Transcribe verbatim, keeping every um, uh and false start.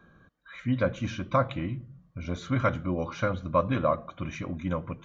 Chwila ciszy takiej, że słychać było chrzęst badyla, który się uginał pod